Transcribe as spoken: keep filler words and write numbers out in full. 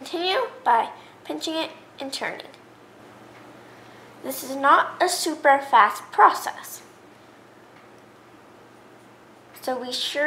Continue by pinching it and turning. This is not a super fast process, so we sure